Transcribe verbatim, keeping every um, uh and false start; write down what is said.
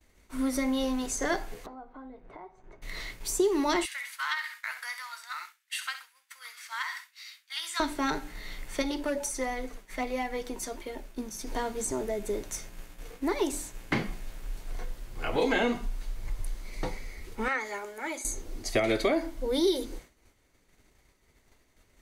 Vous aimiez aimer ça? On va faire le test. Si moi je peux le faire, un gars d'onze ans, je crois que vous pouvez le faire. Les enfants, faites-les pas tout seul, faites-les avec une, une supervision d'adulte. Nice! Bravo, man! Ouais, elle a l'air nice. Tu es fier de toi? Oui!